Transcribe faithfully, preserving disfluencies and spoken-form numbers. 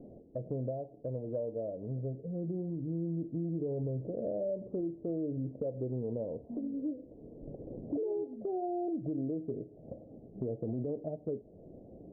I came back and it was all gone. And he's like, hey, dude, you eat it. I'm like, yeah, I'm pretty sure you shoved it in your mouth. Delicious. Yes, and we don't act like